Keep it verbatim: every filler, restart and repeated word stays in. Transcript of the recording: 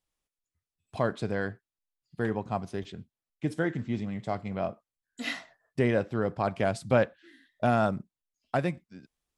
part to their variable compensation. It gets very confusing when you're talking about data through a podcast, but um, I think